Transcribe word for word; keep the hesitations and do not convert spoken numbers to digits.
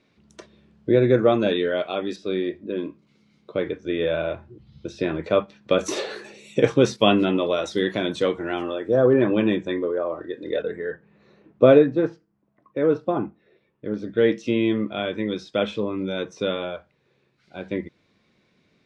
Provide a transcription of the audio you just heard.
We had a good run that year. Obviously, didn't quite get the uh, the Stanley Cup, but it was fun nonetheless. We were kind of joking around. We're like, yeah, we didn't win anything, but we all are getting together here. But it just, it was fun. It was a great team. I think it was special in that uh, I think